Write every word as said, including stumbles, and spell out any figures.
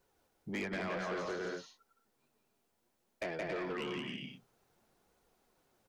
the analysis, and the read.